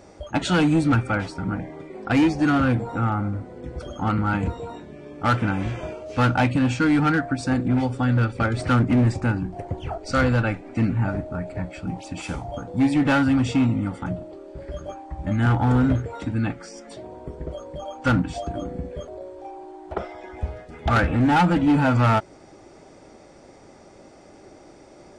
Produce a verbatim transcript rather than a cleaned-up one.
Actually, I used my Firestone, right? I used it on a um on my Arcanine, but I can assure you one hundred percent you will find a Firestone in this desert. Sorry that I didn't have it like actually to show, but use your dowsing machine and you'll find it. And now on to the next Thunderstone. Alright, and now that you have uh